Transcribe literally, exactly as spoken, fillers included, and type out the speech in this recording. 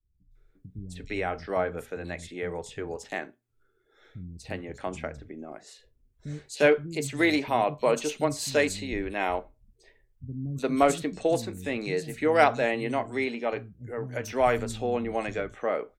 to be our driver for the next year or two or ten. ten-year contract would be nice. So it's really hard, but I just want to say to you now, the most important thing is, if you're out there and you're not really got a, a, a drive at all and you want to go pro,